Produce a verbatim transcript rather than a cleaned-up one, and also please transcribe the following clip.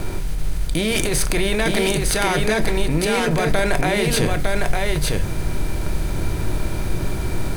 ई स्क्रीनक नीचाँ नील बटन अछि बटन अछि